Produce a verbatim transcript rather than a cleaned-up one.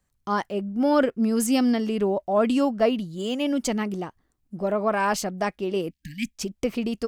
ಆ Egmore ಮ್ಯೂಸಿಯಂನಲ್ಲಿರೋ audio guide ಏನೇನೂ ಚೆನಾಗಿಲ್ಲ, ಗೊರಗೊರ ಶಬ್ದ ಕೇಳಿ ತಲೆ ಚಿಟ್ಟ್ ಹಿಡೀತು.